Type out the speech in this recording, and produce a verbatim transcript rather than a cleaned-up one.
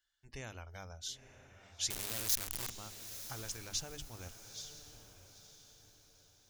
alargadas, similares en forma a las de las aves modernas.